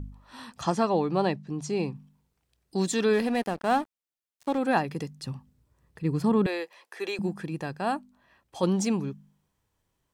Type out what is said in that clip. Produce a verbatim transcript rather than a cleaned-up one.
가사가 얼마나 예쁜지 우주를 헤매다가 서로를 알게 됐죠. 그리고 서로를 그리고 그리다가 번진 물,